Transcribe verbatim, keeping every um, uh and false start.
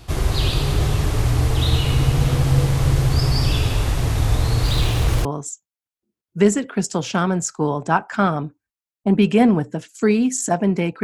Visit crystal shaman school dot com and begin with the free seven-day